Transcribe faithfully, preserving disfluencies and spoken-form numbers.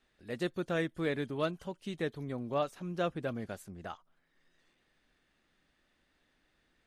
레제프 타이프 에르도안 터키 대통령과 삼자 회담을 갖습니다.